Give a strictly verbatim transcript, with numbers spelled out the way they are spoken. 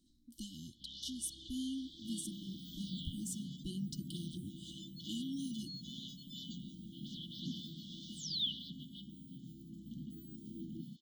that just being visible, being present, being together, all of it.